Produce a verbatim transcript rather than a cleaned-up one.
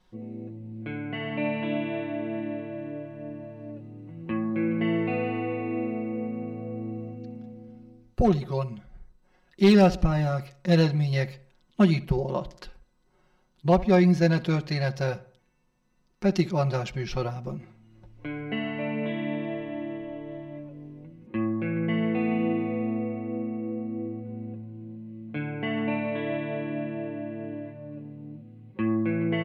Poligon. Életpályák, eredmények nagyító alatt. Napjaink zenetörténete Petik András műsorában.